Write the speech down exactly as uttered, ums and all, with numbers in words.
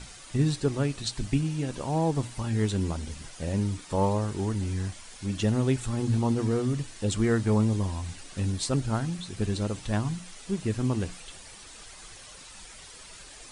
His delight is to be at all the fires in London, and far or near, we generally find him on the road as we are going along, and sometimes, if it is out of town, we give him a lift.